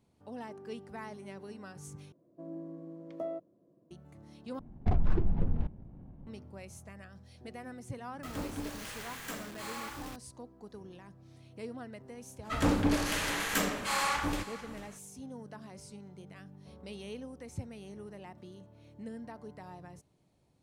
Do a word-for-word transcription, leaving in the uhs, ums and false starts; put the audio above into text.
oled kõikväeline võimas. Jumal hommiku eest täna. Me täname selle armu eest, et me su rahvana me võime taas kokku tulla. Ja Jumal, me tõesti avaldame. Me ütleme sinu tahe sündida meie eludes ja meie elude läbi, nõnda kui taevas.